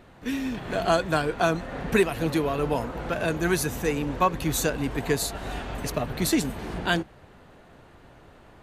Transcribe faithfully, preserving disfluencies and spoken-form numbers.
Uh, no, um, pretty much I can do what I want, but um, there is a theme. Barbecue certainly, because it's barbecue season. And